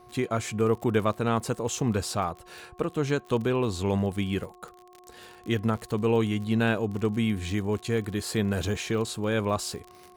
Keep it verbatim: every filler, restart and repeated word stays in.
až do roku devatenáct set osmdesát, protože to byl zlomový rok. Jednak to bylo jediné období v životě, kdy si neřešil svoje vlasy.